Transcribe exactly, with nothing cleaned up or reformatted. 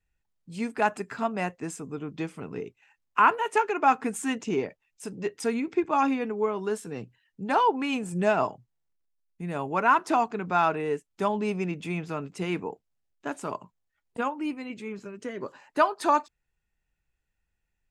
you've got to come at this a little differently. I'm not talking about consent here. So, so you people out here in the world listening, no means no. You know, what I'm talking about is don't leave any dreams on the table. That's all. Don't leave any dreams on the table. Don't talk